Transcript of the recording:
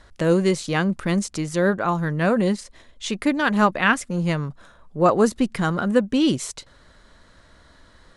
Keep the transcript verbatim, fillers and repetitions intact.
Though this young prince deserved all her notice, she could not help asking him what was become of the beast.